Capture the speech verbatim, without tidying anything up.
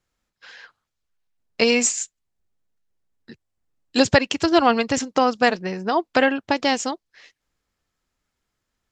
Es, los periquitos normalmente son todos verdes, ¿no? Pero el payaso